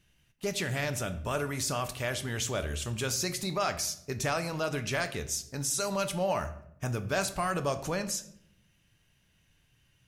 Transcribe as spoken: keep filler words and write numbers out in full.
Get your hands on buttery soft cashmere sweaters from just sixty bucks, Italian leather jackets, and so much more. And the best part about Quince?